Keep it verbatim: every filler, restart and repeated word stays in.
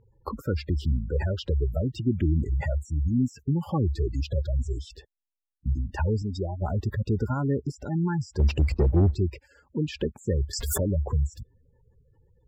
Kupferstichen beherrscht der gewaltige Dom im Herzen Wiens noch heute die Stadtansicht. Die tausend Jahre alte Kathedrale ist ein Meisterstück der Gotik und steckt selbst voller Kunst.